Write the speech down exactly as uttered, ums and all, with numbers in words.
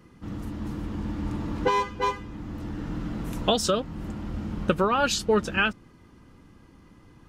Also, the Virage Sports Ath